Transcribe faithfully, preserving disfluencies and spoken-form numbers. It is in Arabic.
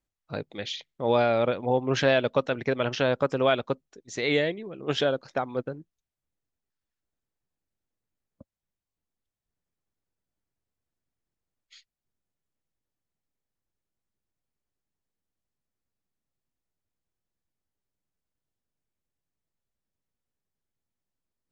طيب ماشي. هو هو ملوش اي علاقات قبل كده؟ ملوش اي علاقات اللي هو علاقات نسائيه يعني، ولا ملوش أي علاقات عامه؟